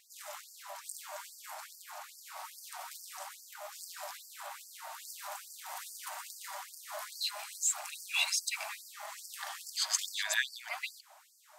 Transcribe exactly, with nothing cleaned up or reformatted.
She's taking it.